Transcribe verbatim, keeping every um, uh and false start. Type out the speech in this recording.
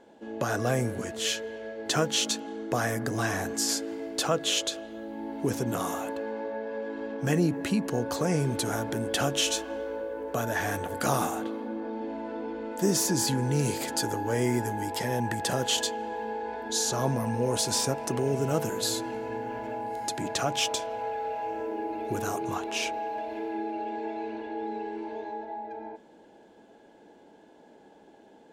by language, touched by a glance, touched with a nod. Many people claim to have been touched by the hand of God. This is unique to the way that we can be touched. Some are more susceptible than others to be touched without much.